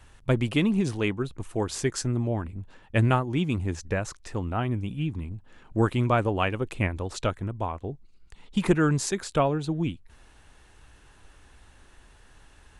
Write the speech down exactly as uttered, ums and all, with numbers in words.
By beginning his labors before six in the morning, and not leaving his desk till nine in the evening, working by the light of a candle stuck in a bottle, he could earn six dollars a week.